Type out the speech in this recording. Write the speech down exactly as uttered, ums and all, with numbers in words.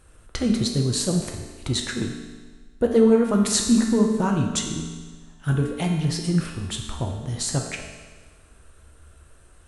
Titus there was something, it is true, but they were of unspeakable value to, and of endless influence upon, their subject.